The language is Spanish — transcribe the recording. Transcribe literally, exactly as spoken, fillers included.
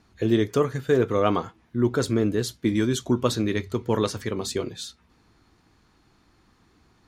El director jefe del programa, Lucas Mendes, pidió disculpas en directo por las afirmaciones.